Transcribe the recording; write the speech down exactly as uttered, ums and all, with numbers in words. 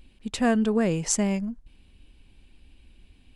He turned away, saying,